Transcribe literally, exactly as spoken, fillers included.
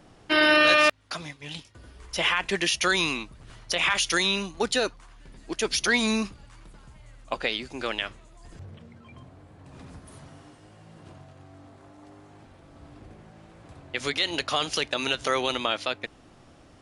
Let's come here, Millie. Say hi to the stream. Say hi, stream. What's up? What's up, stream? Okay, you can go now. If we get into conflict, I'm gonna throw one of my fucking